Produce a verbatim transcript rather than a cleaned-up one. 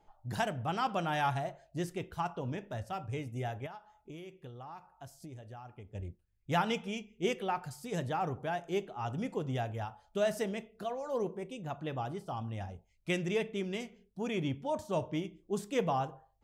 घर बना बनाया है जिसके खातों में पैसा भेज दिया गया एक लाख अस्सी हजार के करीब, यानी कि एक लाख अस्सी हजार रुपया एक आदमी को दिया गया। तो ऐसे में करोड़ों रुपए की घपलेबाजी सामने आई। केंद्रीय टीम ने पूरी रिपोर्ट सौंपी। उसके बाद